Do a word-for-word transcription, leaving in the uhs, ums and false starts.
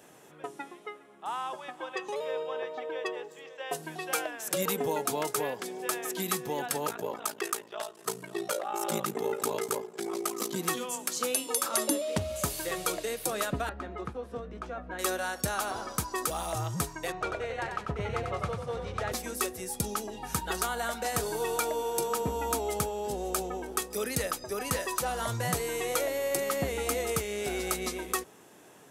Skitty bo bo bo, skitty bo bo bo, skitty bo bo bo, skitty. J on the beat. Them go there for your back, them go so so the trap na your radar. Wow. Them go there like the tele for so so the judge you set in school. Na Jean Lambert oh. Tori dem, tori dem, Jean Lambert.